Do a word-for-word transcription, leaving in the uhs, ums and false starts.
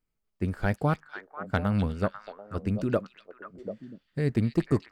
tính khái quát, khả năng mở rộng và tính tự động. Thế thì tính tích cực